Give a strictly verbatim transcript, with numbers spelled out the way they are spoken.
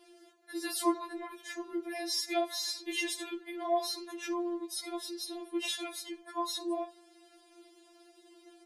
Is this one of the more truly rare scuffs? It's just a bit awesome and true with scuffs and stuff which scuffs can cost a lot.